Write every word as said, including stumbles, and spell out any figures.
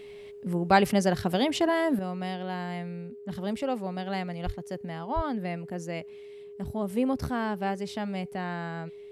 והוא בא לפני זה לחברים שלהם, ואומר להם, לחברים שלו, ואומר להם, אני הולך לצאת מהארון, והם כזה, אנחנו אוהבים אותך, ואז יש שם את ה...